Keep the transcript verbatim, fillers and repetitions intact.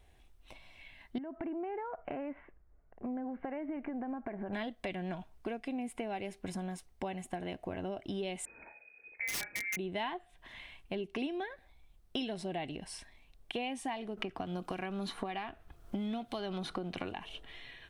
Lo primero es, me gustaría decir que un tema personal, pero no. Creo que en este varias personas pueden estar de acuerdo y es la seguridad, el clima y los horarios, que es algo que cuando corremos fuera no podemos controlar.